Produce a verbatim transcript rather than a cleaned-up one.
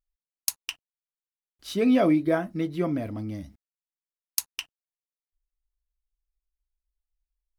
Chieng' yawiga ne ji omer mang'eny.